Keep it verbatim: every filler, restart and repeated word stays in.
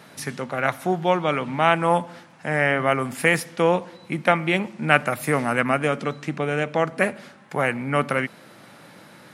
Se tocará fútbol, balonmano, eh, baloncesto y también natación, además de otros tipos de deportes, pues no tradicionales.